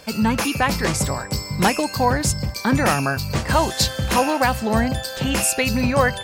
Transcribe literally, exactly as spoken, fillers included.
At Nike Factory Store, Michael Kors, Under Armour, Coach, Polo Ralph Lauren, Kate Spade New York,